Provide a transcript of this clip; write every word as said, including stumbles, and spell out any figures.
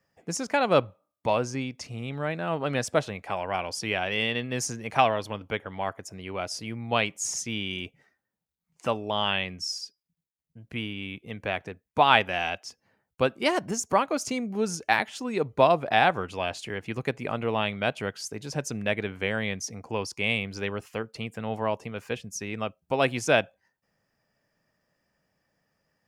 This is kind of a buzzy team right now. I mean, especially in Colorado. So yeah, and, and this is Colorado is one of the bigger markets in the U S. So you might see the lines be impacted by that. But yeah, this Broncos team was actually above average last year. If you look at the underlying metrics, they just had some negative variance in close games. They were thirteenth in overall team efficiency. But like you said,